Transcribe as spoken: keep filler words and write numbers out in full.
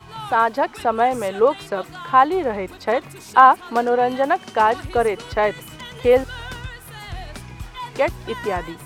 साँझक समय में लोक सब खाली रहैत छथि आ मनोरंजनक काज करैत छथि, खेल, क्रिकेट इत्यादि।